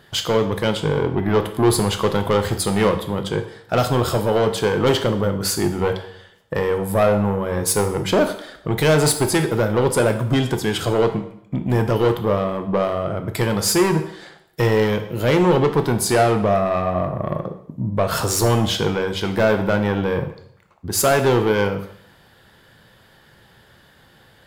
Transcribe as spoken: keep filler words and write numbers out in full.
השקעות בקרן שבגלילות פלוס הן השקעות הנקודה חיצוניות, זאת אומרת שהלכנו לחברות שלא השקענו בהן בסיד והובלנו סבב המשך. במקרה הזה ספציפית, אני לא רוצה להגביל את עצמי, יש חברות נהדרות בקרן הסיד, ראינו הרבה פוטנציאל בחזון של, של גיא ודניאל בסיידר, ו...